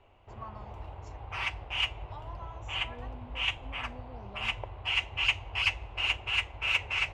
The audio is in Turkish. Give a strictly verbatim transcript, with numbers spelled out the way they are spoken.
Uzman olduğu için. Ondan sonra